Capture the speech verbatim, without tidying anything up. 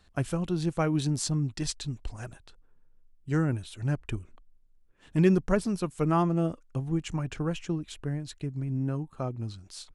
I felt as if I was in some distant planet, Uranus or Neptune, and in the presence of phenomena of which my terrestrial experience gave me no cognizance.